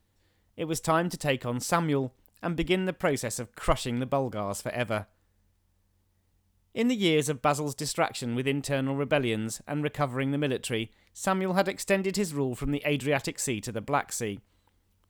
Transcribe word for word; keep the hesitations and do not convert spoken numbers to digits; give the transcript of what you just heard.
It was time to take on Samuel and begin the process of crushing the Bulgars forever. In the years of Basil's distraction with internal rebellions and recovering the military, Samuel had extended his rule from the Adriatic Sea to the Black Sea.